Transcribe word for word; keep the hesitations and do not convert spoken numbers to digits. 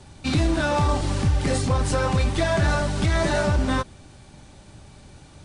You know, 'cause one time we get up, get up now.